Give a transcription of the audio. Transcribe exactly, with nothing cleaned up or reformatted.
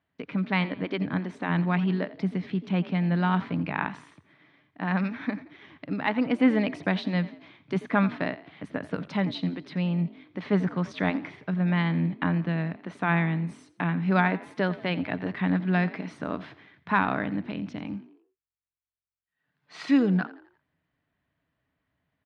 that complained that they didn't understand why he looked as if he'd taken the laughing gas. Um, I think this is an expression of discomfort. It's that sort of tension between the physical strength of the men and the, the sirens, um, who I still think are the kind of locus of power in the painting. Soon,